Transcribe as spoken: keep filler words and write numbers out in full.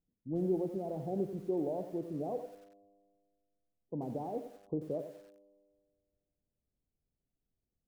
When you're working out at home, if you feel lost working out, for my guys, push-ups.